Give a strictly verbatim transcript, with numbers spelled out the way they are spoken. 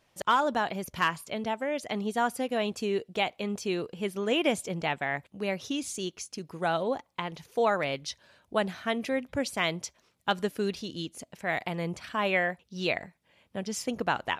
It's all about his past endeavors, and he's also going to get into his latest endeavor, where he seeks to grow and forage one hundred percent of the food he eats for an entire year. Now just think about that.